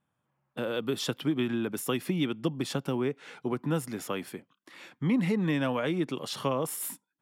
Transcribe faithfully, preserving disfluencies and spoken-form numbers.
بالشتوي بالصيفية بتضبي شتوي وبتنزلي صيفي. مين هن نوعية الأشخاص